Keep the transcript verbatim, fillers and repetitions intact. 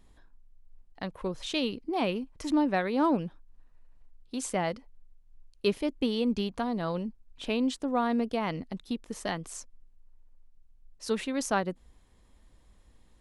And quoth she, Nay, 'tis my very own. He said, If it be indeed thine own, change the rhyme again, and keep the sense. So she recited